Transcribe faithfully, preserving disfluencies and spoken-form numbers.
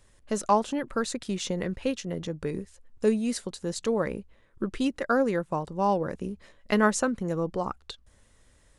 His alternate persecution and patronage of Booth, though useful to the story, repeat the earlier fault of Allworthy, and are something of a blot.